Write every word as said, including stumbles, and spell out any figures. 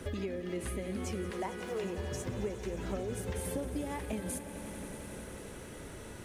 You're listening to Light Waves with your hosts Sylvia and